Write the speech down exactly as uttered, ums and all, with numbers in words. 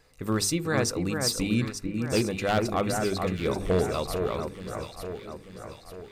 If a receiver has elite speed, late in the draft, obviously there's going to be a hole elsewhere.